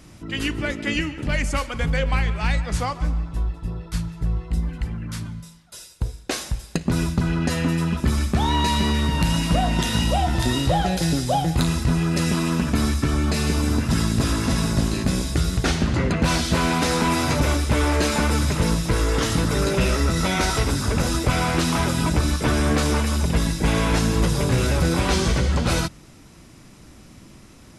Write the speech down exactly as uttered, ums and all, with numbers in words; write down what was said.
Can you play, can you play something that they might like or something?